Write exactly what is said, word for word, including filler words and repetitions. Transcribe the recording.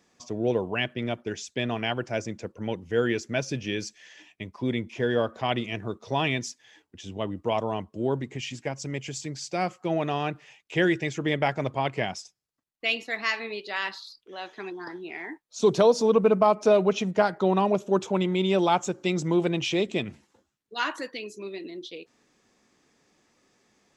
the world are ramping up their spend on advertising to promote various messages, including Carrie Arcadi and her clients, which is why we brought her on board, because she's got some interesting stuff going on. Carrie, thanks for being back on the podcast. Thanks for having me, Josh. Love coming on here. So tell us a little bit about uh, what you've got going on with four twenty Media. Lots of things moving and shaking. Lots of things moving and shaking.